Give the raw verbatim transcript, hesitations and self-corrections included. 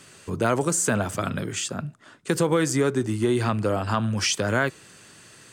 در واقع سه نفر نوشتن. کتاب‌های زیاد دیگه‌ای هم دارن، هم مشترک